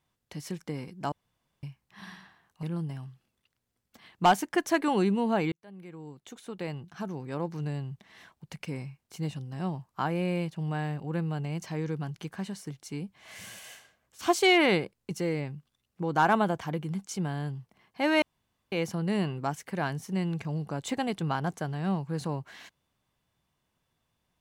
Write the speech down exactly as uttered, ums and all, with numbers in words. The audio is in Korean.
됐을 때 나 이렇네요. 마스크 착용 의무화 일 단계로 축소된 하루, 여러분은 어떻게 지내셨나요? 아예 정말 오랜만에 자유를 만끽하셨을지. 사실 이제 뭐 나라마다 다르긴 했지만 해외에서는 마스크를 안 쓰는 경우가 최근에 좀 많았잖아요. 그래서